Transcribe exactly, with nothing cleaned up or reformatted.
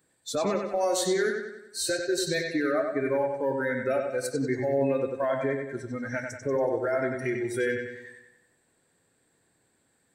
So I'm going to pause here, set this neck gear up, get it all programmed up. That's going to be a whole other project because I'm going to have to put all the routing tables in.